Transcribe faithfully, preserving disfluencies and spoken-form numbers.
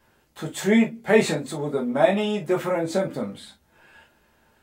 to treat patients with many different symptoms.